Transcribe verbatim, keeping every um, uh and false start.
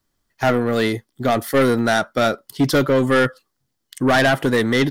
haven't really gone further than that. But he took over right after they made